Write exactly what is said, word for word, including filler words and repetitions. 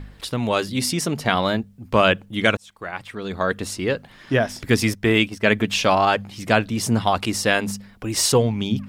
Them was you see some talent, but you got to scratch really hard to see it. Yes, because he's big, he's got a good shot, he's got a decent hockey sense, but he's so meek.